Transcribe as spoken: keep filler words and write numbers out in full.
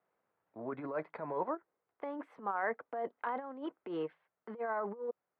Would you like to come over? Thanks, Mark, but I don't eat beef. There are rules.